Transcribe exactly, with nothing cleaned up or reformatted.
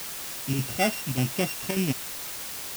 Les traces d'un castrum.